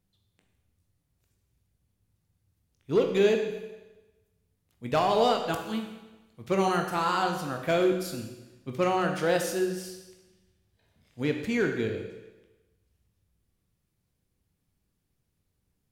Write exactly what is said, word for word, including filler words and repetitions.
You look good. We doll up, don't we? We put on our ties and our coats, and we put on our dresses. We appear good.